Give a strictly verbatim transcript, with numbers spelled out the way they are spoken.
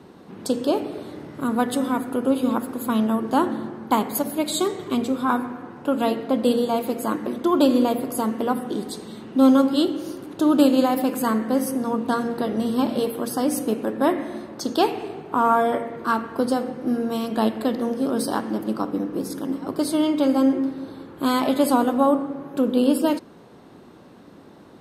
ठीक है. uh, what you have to do, you have to find out the types of friction and you have to write the daily life example, two daily life example of each. दोनों की to daily life examples note down करनी है ए four size paper पर. ठीक है. और आपको जब मैं गाइड कर दूंगी और उसे आपने अपनी कॉपी में पेस्ट करना है. Okay student, till then it is all about today's lecture.